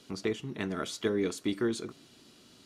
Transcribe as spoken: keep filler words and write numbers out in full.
station, and there are stereo speakers